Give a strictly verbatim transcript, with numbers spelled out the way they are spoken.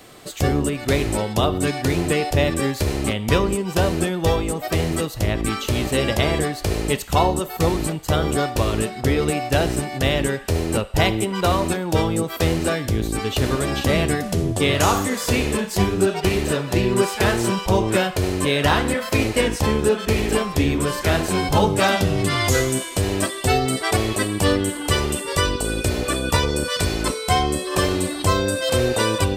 It's truly great, home of the Green Bay Packers and millions of their loyal fans, those happy cheesehead hatters. It's called the frozen tundra, but it really doesn't matter. The Pack and all their loyal fans are used to the shiver and shatter. Get off your seat and to the beat of the Wisconsin polka. Get on your feet, dance to the beat of the Wisconsin polka.